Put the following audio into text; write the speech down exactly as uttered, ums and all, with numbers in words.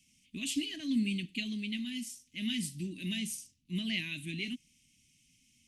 Eu acho que nem era alumínio, porque alumínio é mais, é mais, du, é mais maleável. Ele era um